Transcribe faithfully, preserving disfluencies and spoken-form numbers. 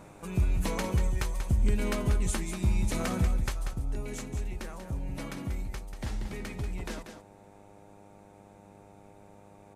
You know I want you sweet, honey. The way she put it down on me, baby, bring it down.